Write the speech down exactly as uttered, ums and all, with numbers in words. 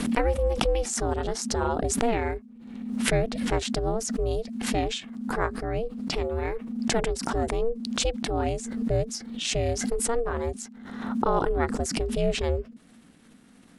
Everything that can be sold at a stall is there. Fruit, vegetables, meat, fish, crockery, tinware, children's clothing, cheap toys, boots, shoes, and sunbonnets, all in reckless confusion.